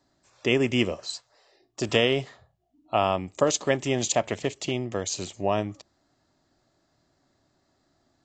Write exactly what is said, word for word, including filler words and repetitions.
Daily Devos. Today, um, First Corinthians chapter fifteen, verses one